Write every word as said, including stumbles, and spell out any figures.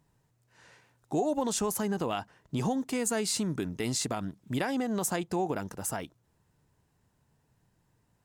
ご応募の詳細などは日本経済新聞電子版未来面のサイトをご覧ください。